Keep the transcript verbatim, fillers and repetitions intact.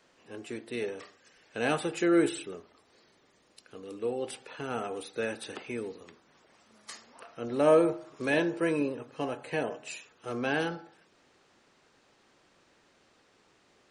and Judea, and out of Jerusalem, and the Lord's power was there to heal them. And lo, men bringing upon a couch a man